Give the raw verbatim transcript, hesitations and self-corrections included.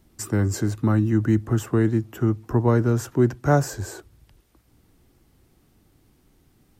instances might you be persuaded to provide us with passes?